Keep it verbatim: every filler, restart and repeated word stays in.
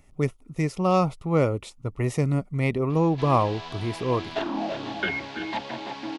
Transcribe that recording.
With these last words, the prisoner made a low bow to his audience.